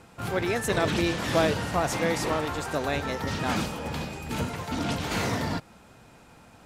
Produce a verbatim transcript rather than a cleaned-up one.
for the instant up B, but Plus very smartly just delaying it and not.